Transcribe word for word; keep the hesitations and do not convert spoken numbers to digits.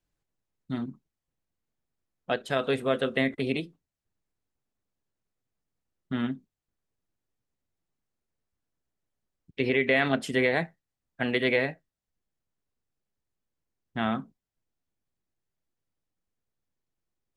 हम्म। अच्छा, तो इस बार चलते हैं टिहरी। हम्म। टिहरी डैम अच्छी जगह है, ठंडी जगह है। हाँ।